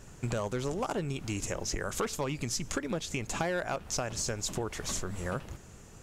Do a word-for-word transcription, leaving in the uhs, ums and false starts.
Bell, there's a lot of neat details here. First of all, you can see pretty much the entire outside of Sen's fortress from here.